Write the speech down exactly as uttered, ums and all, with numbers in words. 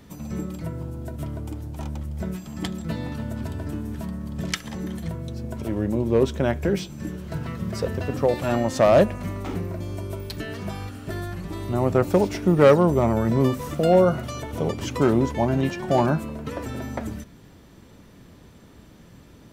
Simply remove those connectors, set the control panel aside. Now with our Phillips screwdriver, we're going to remove four Phillips screws, one in each corner.